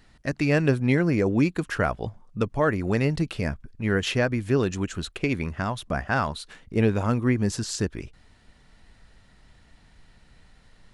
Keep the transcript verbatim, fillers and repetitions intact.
At the end of nearly a week of travel, the party went into camp near a shabby village which was caving house by house into the hungry Mississippi.